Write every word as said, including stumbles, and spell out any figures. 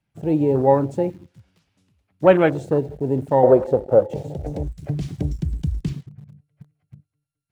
three-year warranty, when registered within four weeks of purchase.